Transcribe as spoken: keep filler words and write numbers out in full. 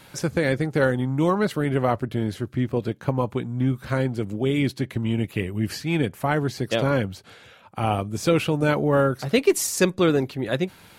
That's the thing. I think there are an enormous range of opportunities for people to come up with new kinds of ways to communicate. We've seen it five or six yep. times. Uh, the social networks. I think it's simpler than commu- I think